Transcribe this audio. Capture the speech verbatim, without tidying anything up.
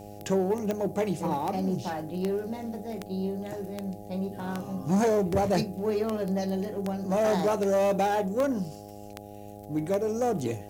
tall and them were penny farthings. Penny farthings. Do you remember that? Do you know them penny farthings? My old brother. A big wheel and then a little one. My old brother Herb had one. We got a lodger.